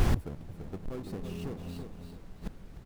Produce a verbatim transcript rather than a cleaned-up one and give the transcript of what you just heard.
The process shifts